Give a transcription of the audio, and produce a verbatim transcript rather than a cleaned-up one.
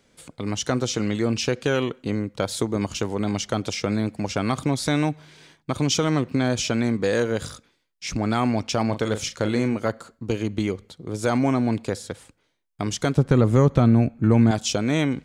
על משכנתה של מיליון שקל, אם תעשו במחשבוני משכנתה שונים כמו שאנחנו עשינו, אנחנו נשלם על פני השנים בערך שמונה מאות עד תשע מאות אלף שקלים רק בריביות, וזה המון המון כסף. המשכנתה תלווה אותנו לא מעט שנים,